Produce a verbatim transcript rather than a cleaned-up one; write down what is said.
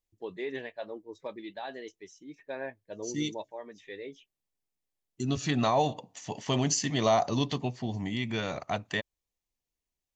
poderes, né? Cada um com sua habilidade, né, específica, né? Cada um Sim. de uma forma diferente. E no final fo- foi muito similar. Luta com formiga, até